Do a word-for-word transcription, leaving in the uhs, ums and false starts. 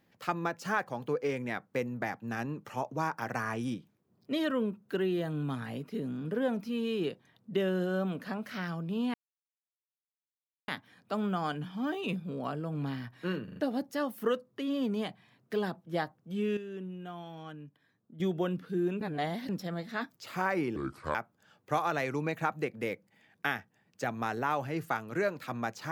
ธรรมชาติของตัวเองเนี่ยเป็นแบบนั้นเพราะว่าอะไรนี่ลุงเกรียงหมายถึงเรื่องที่เดิมค้างคาวเนี่ยต้องนอนห้อยหัวลงมาแต่ว่าเจ้าฟรุตตี้เนี่ยกลับอยากยืนนอนอยู่บนพื้นกันนะใช่ไหมคะใช่เลยครับเพราะอะไรรู้ไหมครับเด็กๆอ่ะจะมาเล่าให้ฟังเรื่องธรรมชาติ